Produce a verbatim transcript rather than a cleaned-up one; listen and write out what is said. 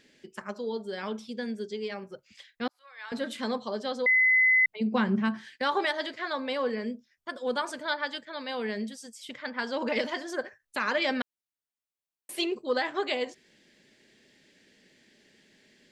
砸桌子，然后踢凳子这个样子，然后所有人然后就全都跑到教室没管他，然后后面他就看到没有人，他我当时看到他就看到没有人，就是继续看他之后，我感觉他就是砸的也蛮辛苦的，然后给